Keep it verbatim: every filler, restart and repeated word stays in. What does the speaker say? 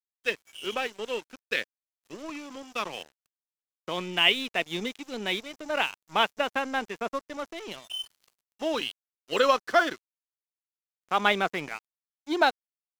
ってうまいものを食ってどういうもんだろう。そんないい旅夢気分なイベントなら増田さんなんて誘ってませんよ。もういい、俺は帰る。構いませんが今